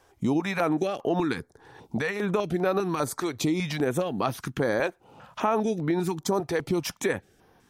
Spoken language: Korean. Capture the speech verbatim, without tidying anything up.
요리란과 오믈렛, 내일 더 빛나는 마스크 제이준에서 마스크팩, 한국 민속촌 대표 축제